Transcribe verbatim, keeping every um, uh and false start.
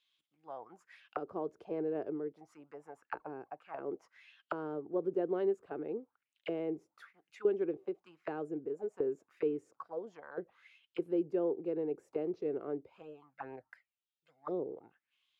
loans uh, called Canada Emergency Business uh, Account. Um, well, the deadline is coming, and two hundred fifty thousand businesses face closure if they don't get an extension on paying back the loan.